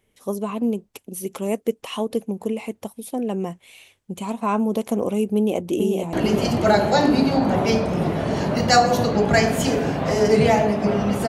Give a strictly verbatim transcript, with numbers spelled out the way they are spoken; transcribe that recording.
غصب عنك الذكريات بتحوطك من كل حتة، خصوصا لما انت عارفة عمو ده كان قريب مني قد ايه يعني. Полететь в Парагвай минимум на пять дней для того, чтобы пройти реально